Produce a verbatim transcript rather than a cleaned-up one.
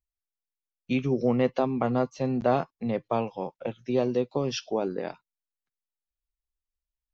Hiru gunetan banatzen da Nepalgo Erdialdeko eskualdea.